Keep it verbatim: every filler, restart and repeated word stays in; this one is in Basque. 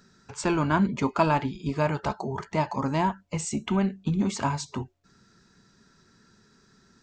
Bartzelonan jokalari igarotako urteak ordea ez zituen inoiz ahaztu.